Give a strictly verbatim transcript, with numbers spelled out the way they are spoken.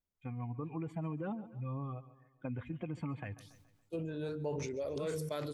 كان رمضان اولى ثانوي ده اللي هو كان داخلين تاني ثانوي ساعتها. دول بابجي بقى لغايه بعد